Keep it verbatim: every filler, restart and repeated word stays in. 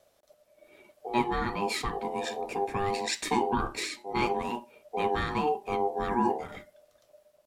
Nimani subdivision comprises two works, namely Nimani and Waruba.